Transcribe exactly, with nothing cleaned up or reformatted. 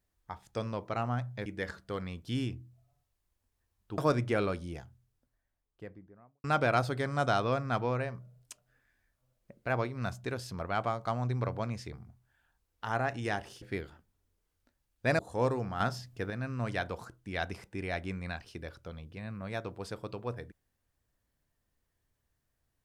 Αυτό το πράγμα επιτεκτονική του έχω δικαιολογία. Και επειδή να περάσω και να τα δω, να πω ρε, πρέπει να πω γυμναστήριο σήμερα, πρέπει να κάνω την προπόνησή μου. Άρα η αρχή φύγα. Δεν είναι χώρου μας και δεν εννοώ για το χτία, τη κτηριακή την αρχιτεκτονική, εννοώ για το πώς έχω τοποθετήσει.